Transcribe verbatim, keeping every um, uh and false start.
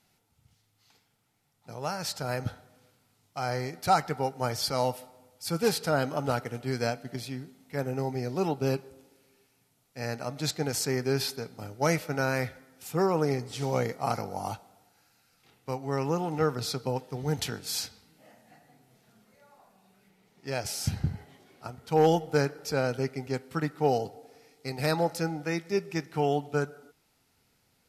Now, last time I talked about myself, so this time I'm not going to do that because you kind of know me a little bit. And I'm just going to say this, that my wife and I thoroughly enjoy Ottawa, but we're a little nervous about the winters. Yes, I'm told that uh, they can get pretty cold. In Hamilton, they did get cold, but